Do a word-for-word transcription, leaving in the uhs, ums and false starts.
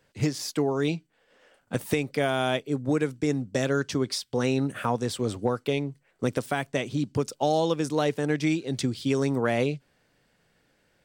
his story. I think uh, it would have been better to explain how this was working. Like the fact that he puts all of his life energy into healing Ray.